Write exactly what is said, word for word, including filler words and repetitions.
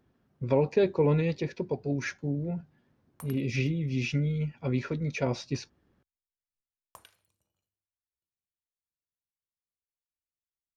Velké kolonie těchto papoušků žijí v jižní a východní části Spojených států.